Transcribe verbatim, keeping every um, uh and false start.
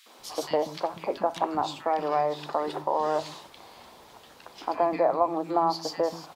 The first guy picked up on that straight away, it's probably for us. I don't get along with narcissists.